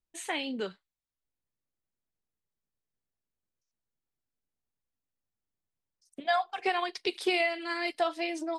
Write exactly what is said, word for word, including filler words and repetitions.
Sendo. Não, porque era muito pequena e talvez não